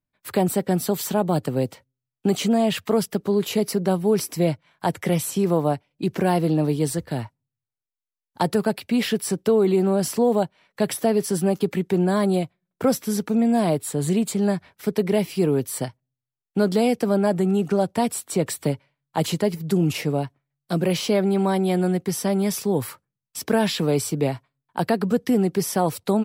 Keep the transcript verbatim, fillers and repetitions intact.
в конце концов срабатывает. Начинаешь просто получать удовольствие от красивого и правильного языка. А то, как пишется то или иное слово, как ставятся знаки препинания, просто запоминается, зрительно фотографируется. Но для этого надо не глотать тексты, а читать вдумчиво, обращая внимание на написание слов, спрашивая себя, а как бы ты написал в том